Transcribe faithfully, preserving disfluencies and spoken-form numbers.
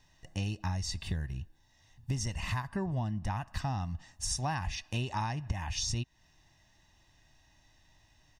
A I security. Visit hackerone.com slash AI dash safety.